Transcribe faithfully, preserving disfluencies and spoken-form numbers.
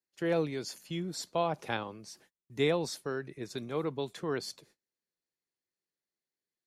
With Australia's few spa towns, Daylesford is a notable tourist.